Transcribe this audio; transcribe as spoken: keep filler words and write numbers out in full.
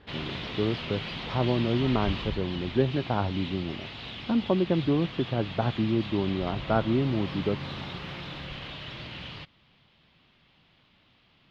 درسته، توانایی منطقمونه، ذهن تحلیلیمونه. من میخوام بگم درسته که از بقیه دنیا، از بقیه موجودات